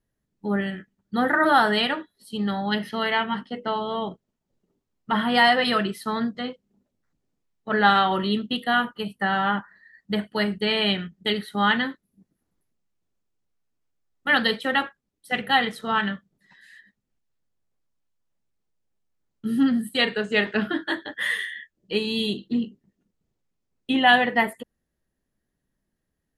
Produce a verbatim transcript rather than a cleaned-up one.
por el- no el Rodadero, sino eso era más que todo más allá de Bello Horizonte, por la Olímpica que está después de, del Suana. Bueno, de hecho era cerca del Suana. Cierto, cierto. Y, y, y la verdad es que